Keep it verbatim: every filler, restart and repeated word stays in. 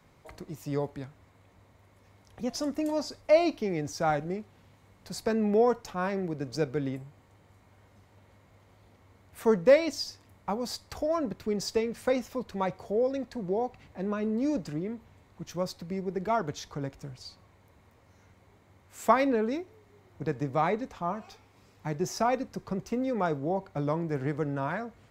to Ethiopia. Yet something was aching inside me to spend more time with the Zebulun. For days, I was torn between staying faithful to my calling to walk and my new dream, which was to be with the garbage collectors. Finally, with a divided heart, I decided to continue my walk along the River Nile